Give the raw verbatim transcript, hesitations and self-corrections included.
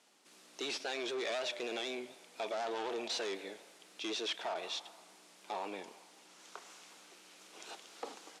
These things we ask in the name of our Lord and Savior, Jesus Christ. Amen.